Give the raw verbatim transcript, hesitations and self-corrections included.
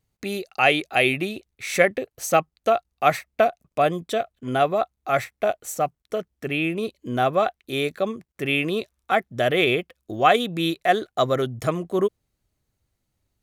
P I ID षट् सप्त अष्ट पञ्च नव अष्ट सप्त त्रीणि नव एकं त्रीणि at the rate Y B L अवरुद्धं कुरु।